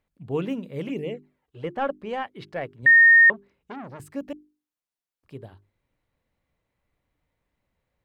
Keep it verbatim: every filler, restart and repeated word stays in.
Bowling alley ᱨᱮ ᱞᱮᱛᱟᱲ ᱯᱮᱭᱟ ᱥᱴᱨᱟᱭᱤᱠ ᱧᱟᱢ ᱤᱧ ᱨᱟᱹᱥᱠᱟᱹᱛᱮ ᱠᱮᱫᱟ ᱾